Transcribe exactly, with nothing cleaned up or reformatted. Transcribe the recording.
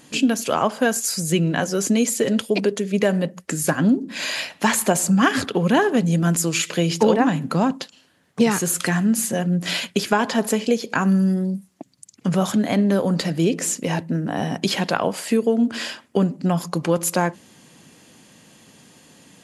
dass du aufhörst zu singen. Also das nächste Intro bitte wieder mit Gesang. Was das macht, oder? Wenn jemand so spricht. Oder? Oh mein Gott. Ja. Das ist ganz, ähm, ich war tatsächlich am Wochenende unterwegs. Wir hatten, äh, ich hatte Aufführung und noch Geburtstag